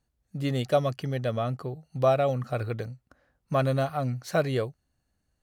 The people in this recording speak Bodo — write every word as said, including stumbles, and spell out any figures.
दिनै कामाक्षी मेदामआ आंखौ बा राउन्ड खारहोदों, मानोना आं सारियाव